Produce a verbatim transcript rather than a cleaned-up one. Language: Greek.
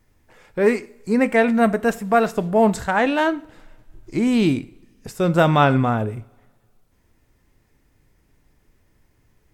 Δηλαδή, είναι καλύτερα να πετάς την μπάλα στον Bones Highland ή στον Τζαμάλ Μάρεϊ?